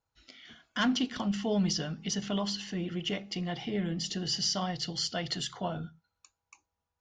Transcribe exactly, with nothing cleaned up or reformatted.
Anticonformism is a philosophy rejecting adherence to the societal status quo.